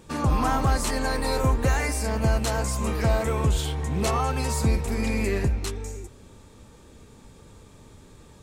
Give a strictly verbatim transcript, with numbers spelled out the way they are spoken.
Мама, сильно не ругайся на нас, мы хорошие, но не святые.